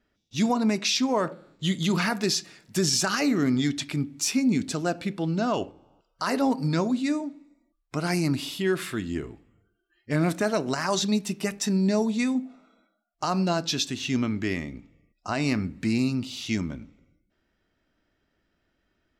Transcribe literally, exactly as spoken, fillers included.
You want to make sure you, you have this desire in you to continue to let people know, I don't know you, but I am here for you. And if that allows me to get to know you, I'm not just a human being. I am being human.